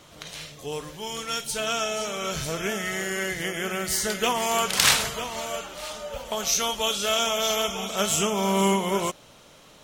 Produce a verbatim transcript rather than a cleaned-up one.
قربون تحریر صداد پاشو بازم از اون